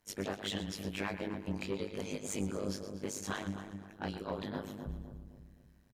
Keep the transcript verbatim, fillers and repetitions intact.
Its productions for Dragon included the hit singles This Time, Are You Old Enough?